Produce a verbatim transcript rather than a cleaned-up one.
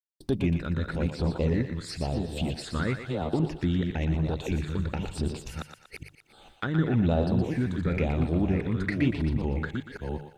Es beginnt an der Kreuzung L zweihundertvierundzwanzig und B hundertfünfundachtzig. Eine Umleitung führt über Gernrode und Quedlinburg.